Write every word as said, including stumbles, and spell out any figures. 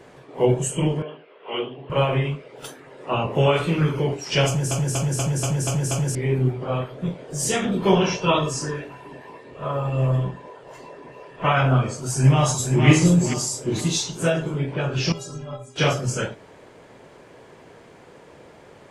колко струва, кой да го прави, а, по-ефтино ли, колкото частни сме, сме, сме, сме, сме, сме, сме, да го правят. За всяко такова нещо трябва да се прави анализ, да се занимава с туризъм, с туристически центрове и така, защото се занимава с частния сектор.